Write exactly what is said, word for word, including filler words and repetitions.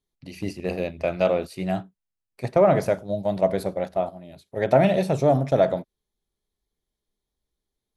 difíciles de entender de China, que está bueno que sea como un contrapeso para Estados Unidos, porque también eso ayuda mucho a la